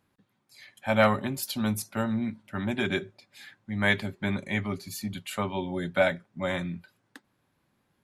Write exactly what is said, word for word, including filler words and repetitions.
Had our instruments perm permitted it, we might have been able to see the trouble way back when.